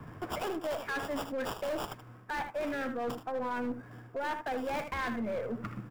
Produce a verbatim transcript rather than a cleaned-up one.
Six gatehouses were spaced at intervals along Lafayette Avenue.